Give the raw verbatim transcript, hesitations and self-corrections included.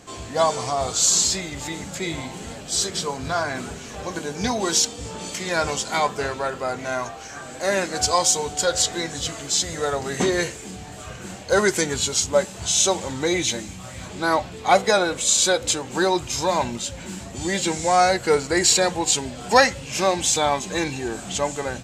Yamaha C V P six oh nine, one of the newest pianos out there right about now. And it's also a touch screen that you can see right over here. Everything is just like so amazing. Now I've got it set to real drums. The reason why, because they sampled some great drum sounds in here. So I'm gonna